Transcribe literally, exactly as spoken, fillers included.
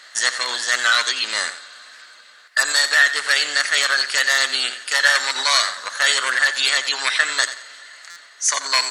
فوزا عظيما. أما بعد، فإن خير الكلام كلام الله، وخير الهدي هدي محمد صلى الله